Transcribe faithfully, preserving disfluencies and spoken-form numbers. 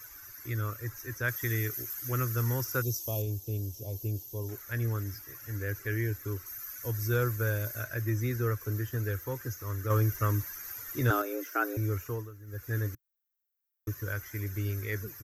you know, it's it's actually one of the most satisfying things, I think, for anyone in their career to observe a, a disease or a condition they're focused on, going from, you know, you're shrugging your shoulders in the clinic to actually being able to